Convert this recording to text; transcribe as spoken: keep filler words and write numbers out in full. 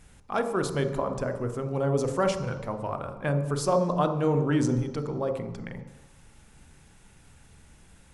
I first made contact with him when I was a freshman at Calvada, and for some unknown reason he took a liking to me.